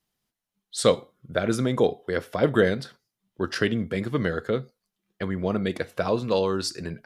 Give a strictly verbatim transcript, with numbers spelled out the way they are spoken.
So that is the main goal. We have five grand. We're trading Bank of America, and we want to make one thousand dollars in an